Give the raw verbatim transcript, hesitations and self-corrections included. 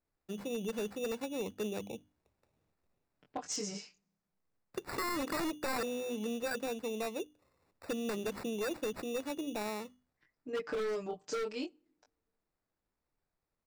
당신이 네 벌칙을 하긴 어떠냐고. 빡치지. 그치, 그러니까 이 문제에 대한 정답은 전 남자친구의 벌칙을 사귄다. 근데 그런 목적이